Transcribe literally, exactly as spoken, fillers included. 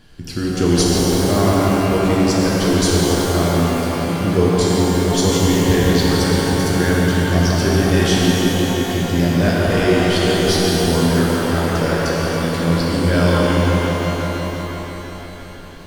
Through joey's work dot com, bookings at joey's work dot com. You can go to our social media pages, for example, Instagram, Gene Positivity Nation. You can D M that page, there's a form there for contact. You can always email.